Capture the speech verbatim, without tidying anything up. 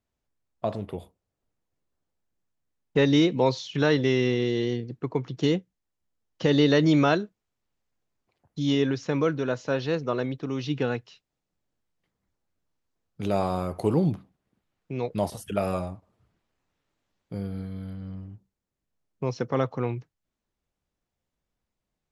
À ton tour. Quel est, bon, celui-là, il est, il est peu compliqué. Quel est l'animal qui est le symbole de la sagesse dans la mythologie grecque? La colombe? Non, Non, ça c'est la... euh, non, c'est pas la colombe.